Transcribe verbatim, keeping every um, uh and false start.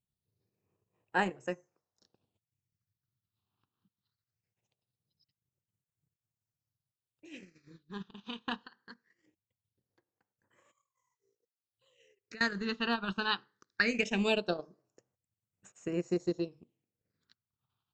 Ay, no sé. Claro, tiene que ser una persona, alguien que haya muerto. Sí, sí, sí, sí.